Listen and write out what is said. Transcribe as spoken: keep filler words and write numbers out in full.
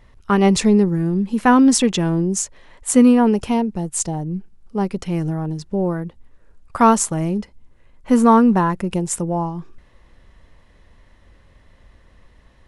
On entering the room, he found Mister Jones sitting on the camp bedstead, like a tailor on his board, cross-legged, his long back against the wall.